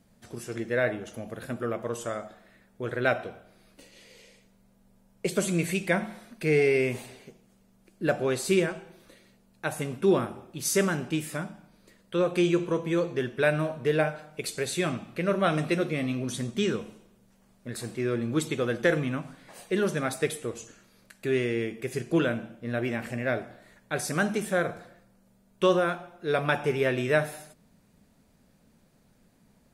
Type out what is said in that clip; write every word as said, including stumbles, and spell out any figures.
discursos literarios, como por ejemplo la prosa o el relato. Esto significa que la poesía acentúa y semantiza todo aquello propio del plano de la expresión, que normalmente no tiene ningún sentido, en el sentido lingüístico del término, en los demás textos que, que circulan en la vida en general. Al semantizar toda la materialidad